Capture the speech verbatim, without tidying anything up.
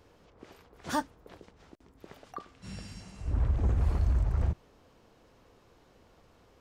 はっ。